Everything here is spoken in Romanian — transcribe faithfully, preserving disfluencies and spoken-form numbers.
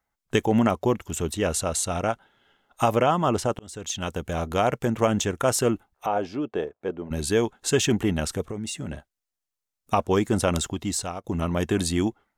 De comun acord cu soția sa, Sara, Avraam a lăsat-o însărcinată pe Agar pentru a încerca să-l ajute pe Dumnezeu să-și împlinească promisiunea. Apoi, când s-a născut Isaac, un an mai târziu,